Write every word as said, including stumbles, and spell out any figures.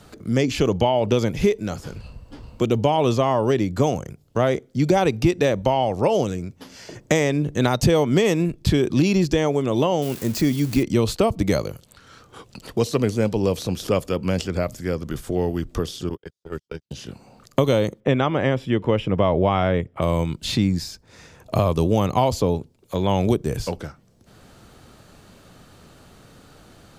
make sure the ball doesn't hit nothing, but the ball is already going, right? You got to get that ball rolling. And and I tell men to leave these damn women alone until you get your stuff together. What's some example of some stuff that men should have together before we pursue a relationship? Okay, and I'm going to answer your question about why um, she's uh, the one also along with this. Okay.